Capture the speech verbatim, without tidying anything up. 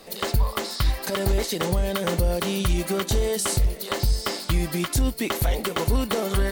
Got a way she don't want nobody, you go chase. You be too big, fine girl, but who does red?